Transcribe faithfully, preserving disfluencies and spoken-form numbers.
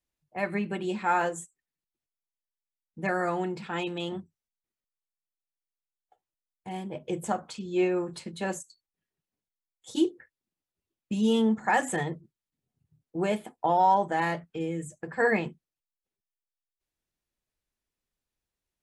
Everybody has their own timing. And it's up to you to just keep being present with all that is occurring.